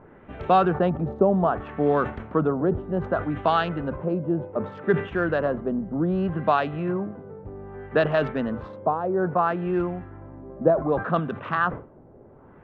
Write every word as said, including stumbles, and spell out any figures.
Father, thank you so much for, for the richness that we find in the pages of Scripture that has been breathed by you, that has been inspired by you, that will come to pass